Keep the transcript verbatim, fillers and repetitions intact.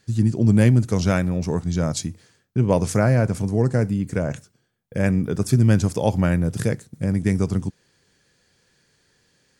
Dat je niet ondernemend kan zijn in onze organisatie. Er is een bepaalde vrijheid en verantwoordelijkheid die je krijgt. En dat vinden mensen over het algemeen te gek. En ik denk dat er een